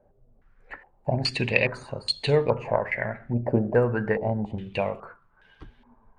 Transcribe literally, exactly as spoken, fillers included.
Thanks to the exhaust turbocharger, we could double the engine torque.